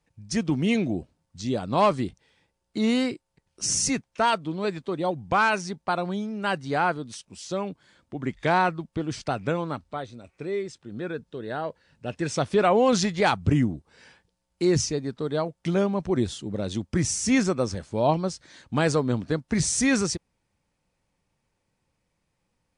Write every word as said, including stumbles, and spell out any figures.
de domingo, dia nove, e citado no editorial Base para uma Inadiável Discussão, publicado pelo Estadão na página três, primeiro editorial da terça-feira, onze de abril. Esse editorial clama por isso. O Brasil precisa das reformas, mas ao mesmo tempo precisa se